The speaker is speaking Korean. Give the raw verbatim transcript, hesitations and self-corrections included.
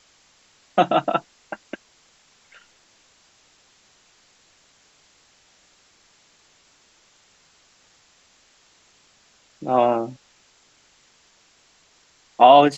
아, 아,